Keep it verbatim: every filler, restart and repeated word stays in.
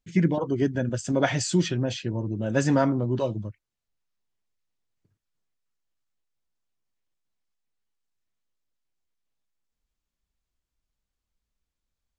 كتير برضه جدا، بس ما بحسوش المشي برضه بقى لازم اعمل مجهود اكبر.